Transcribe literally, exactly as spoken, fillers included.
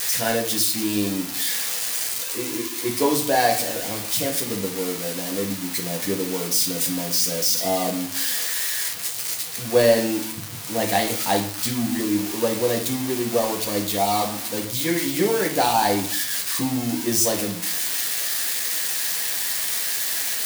kind of just being, it, it goes back, I, I can't think of the word right now, maybe you can help, you're the wordsmith amongst us. Um, when, like, I, I do really, like, when I do really well with my job, like, you're, you're a guy who is, like, a,